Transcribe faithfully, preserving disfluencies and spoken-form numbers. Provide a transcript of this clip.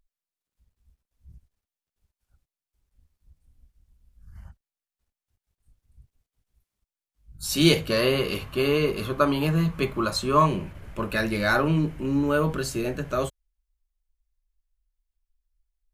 Sí, es que, es que eso también es de especulación, porque al llegar un, un nuevo presidente de Estados